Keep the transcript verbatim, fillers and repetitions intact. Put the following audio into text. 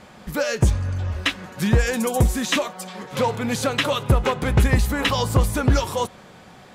Welt, die Erinnerung, sie schockt. Glaube nicht an Gott, aber bitte, ich will raus aus dem Loch. Aus